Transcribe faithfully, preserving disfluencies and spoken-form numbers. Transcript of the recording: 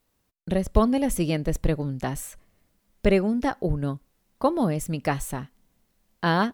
Responde las siguientes preguntas. Pregunta uno. ¿Cómo es mi casa? A.